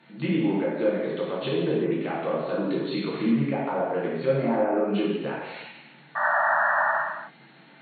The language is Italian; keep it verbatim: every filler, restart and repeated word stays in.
di divulgazione che sto facendo è dedicato alla salute psicofisica, alla prevenzione e alla longevità.